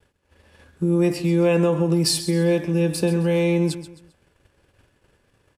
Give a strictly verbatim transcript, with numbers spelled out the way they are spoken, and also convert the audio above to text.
who with you and the Holy Spirit lives and reigns,